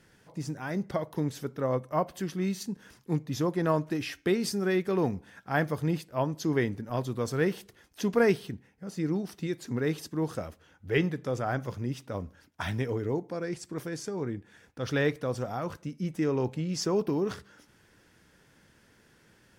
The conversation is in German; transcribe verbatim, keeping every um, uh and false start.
diesen Einpackungsvertrag abzuschließen und die sogenannte Spesenregelung einfach nicht anzuwenden, also das Recht zu brechen. Ja, sie ruft hier zum Rechtsbruch auf. Wendet das einfach nicht an. Eine Europarechtsprofessorin. Da schlägt also auch die Ideologie so durch,